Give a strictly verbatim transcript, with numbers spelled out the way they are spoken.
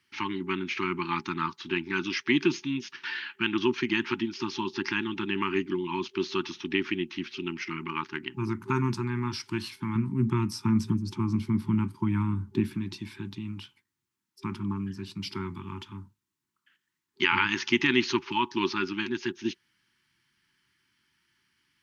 anfangen, über einen Steuerberater nachzudenken. Also spätestens, wenn du so viel Geld verdienst, dass du aus der Kleinunternehmerregelung raus bist, solltest du definitiv zu einem Steuerberater gehen. Also Kleinunternehmer, sprich, wenn man über zweiundzwanzigtausendfünfhundert pro Jahr definitiv verdient, sollte man sich einen Steuerberater. Ja, es geht ja nicht sofort los. Also wenn es jetzt nicht